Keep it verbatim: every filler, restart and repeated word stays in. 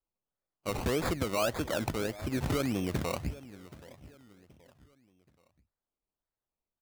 Als solche bereitet ein Projekt für die Firmlinge vor.